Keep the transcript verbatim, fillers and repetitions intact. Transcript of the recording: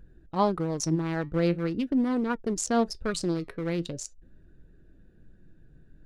All girls admire bravery, even though not themselves personally courageous.